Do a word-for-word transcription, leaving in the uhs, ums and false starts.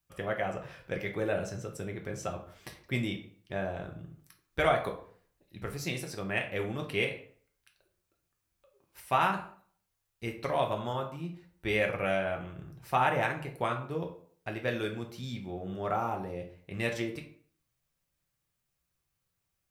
portiamo a casa, perché quella è la sensazione che pensavo. Quindi, ehm, però ecco, il professionista secondo me è uno che fa e trova modi per ehm, fare anche quando a livello emotivo, morale, energetico